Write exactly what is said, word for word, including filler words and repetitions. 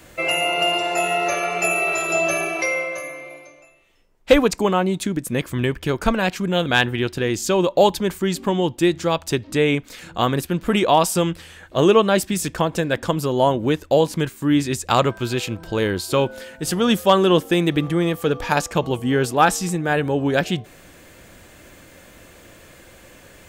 Hey, what's going on YouTube? It's Nick from Noobkill coming at you with another Madden video today. So the Ultimate Freeze promo did drop today, um, and it's been pretty awesome. A little nice piece of content that comes along with Ultimate Freeze is out of position players. So it's a really fun little thing. They've been doing it for the past couple of years. Last season Madden Mobile, we actually